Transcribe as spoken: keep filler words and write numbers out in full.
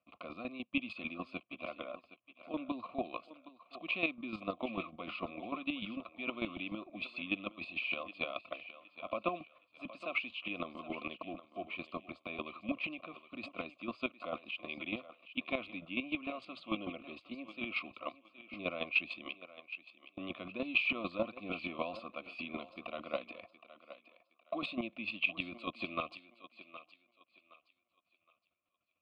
В Казани переселился в Петроград. Он был холост. Скучая без знакомых в большом городе, Юнг первое время усиленно посещал театры. А потом, записавшись членом в игорный клуб общества престарелых мучеников, пристрастился к карточной игре и каждый день являлся в свой номер гостиницы лишь утром, не раньше семи. Никогда еще азарт не развивался так сильно в Петрограде. К осени тысяча девятьсот семнадцатого